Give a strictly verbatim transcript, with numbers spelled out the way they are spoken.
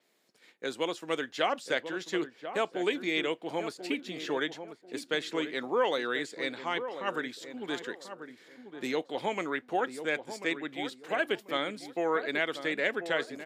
as well as from other job sectors to help alleviate Oklahoma's teaching shortage, especially in rural areas and high-poverty school districts. The Oklahoman reports that the state would use private funds for an out-of-state advertising